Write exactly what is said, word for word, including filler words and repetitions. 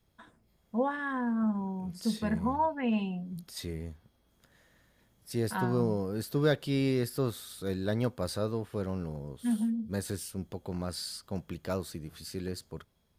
Wow, súper Sí, joven. sí. Sí, Ah, estuve, estuve aquí estos, el año pasado fueron los ujú, meses un poco más complicados y difíciles por